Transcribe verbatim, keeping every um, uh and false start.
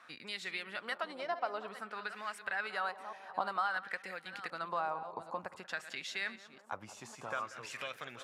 Nie, že viem, že mňa to ani nenapadlo, že by som to vôbec mohla spraviť, ale ona mala napríklad tie hodinky, tak ona bola v kontakte častejšie. A vy ste si tam, vy ste telefóny